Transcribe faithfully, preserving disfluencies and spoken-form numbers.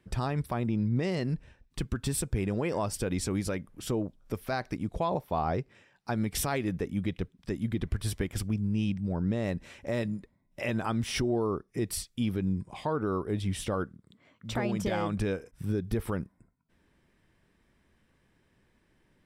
time finding men to participate in weight loss studies. So he's like, so the fact that you qualify, I'm excited that you get to that you get to participate because we need more men. And and I'm sure it's even harder as you start Trying going to- down to the different